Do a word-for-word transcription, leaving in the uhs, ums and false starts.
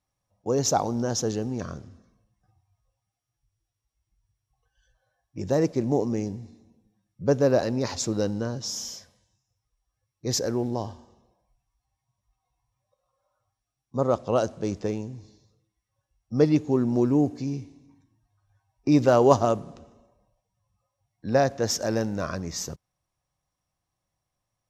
ويسع الناس جميعا. لذلك المؤمن بدل أن يحسد الناس يسأل الله. مرة قرأت بيتين: ملك الملوك إذا وهب لا تسألن عن السبب.